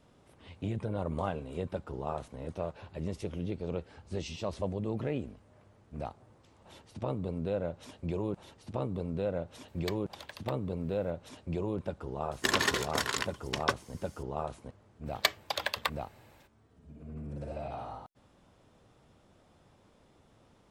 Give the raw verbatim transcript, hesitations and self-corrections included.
И это нормально, и это классно. И это один из тех людей, который защищал свободу Украины. Да. Степан Бендера, герой, Степан Бендера, герой, Степан Бендера, герой, это классно, это классно, это классно, это классно. Да, да, да.